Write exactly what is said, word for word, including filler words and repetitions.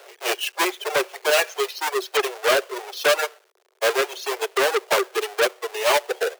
It squeezed too much. You can actually see this getting wet in the center, and then you see the donor part getting wet from the alcohol.